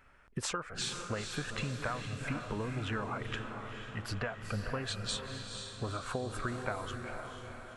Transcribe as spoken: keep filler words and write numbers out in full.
Its surface lay fifteen thousand feet below the zero height. Its depth in places was a full three thousand.